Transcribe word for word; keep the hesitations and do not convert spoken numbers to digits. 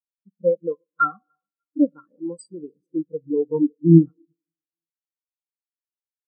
Predlog A prevajamo slovenskim predlogom N.